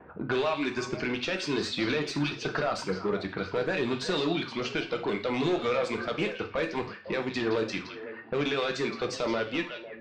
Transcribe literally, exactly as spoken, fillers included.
Главной достопримечательностью является улица Красная в городе Краснодаре. Ну, целая улица, ну что это такое? Там много разных объектов, поэтому я выделил один. Я выделил один тот самый объект,